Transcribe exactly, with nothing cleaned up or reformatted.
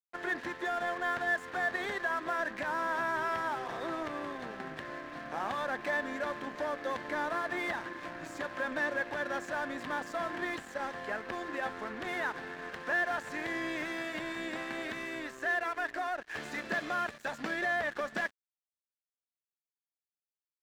El principio de una despedida amarga. uh, Ahora que miro tu foto cada día y siempre me recuerda esa misma sonrisa que algún día fue mía, pero así será mejor si te marchas muy lejos de aquí.